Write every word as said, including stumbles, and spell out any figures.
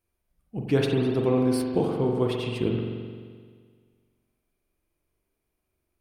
Objaśniał zadowolony z pochwał właściciel.